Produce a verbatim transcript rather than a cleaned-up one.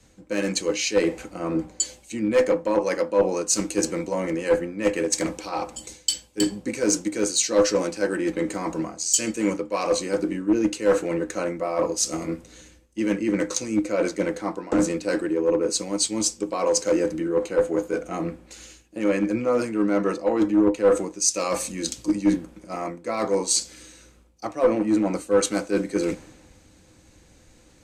bend into a shape. Um, if you nick a bubble, like a bubble that some kid's been blowing in the air, if you nick it, it's going to pop. It, because because the structural integrity has been compromised. Same thing with the bottles. You have to be really careful when you're cutting bottles. Um, even even a clean cut is going to compromise the integrity a little bit. So once once the bottle's cut, you have to be real careful with it. Um, anyway, and another thing to remember is always be real careful with the stuff. Use use um, goggles. I probably won't use them on the first method because they're